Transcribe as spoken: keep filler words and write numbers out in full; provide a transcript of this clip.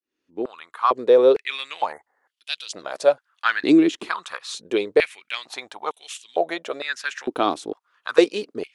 born in Carbondale, Illinois. But that doesn't matter. I'm an English countess, doing barefoot dancing to work off the mortgage on the ancestral castle, and they eat me.